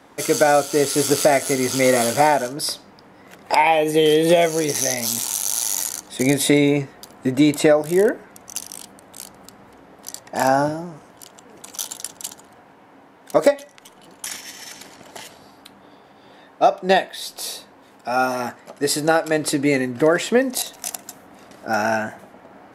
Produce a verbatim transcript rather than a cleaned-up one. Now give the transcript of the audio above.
about this is the fact that he's made out of atoms, as is everything. So you can see the detail here. Uh, okay. Up next, uh, this is not meant to be an endorsement. Uh,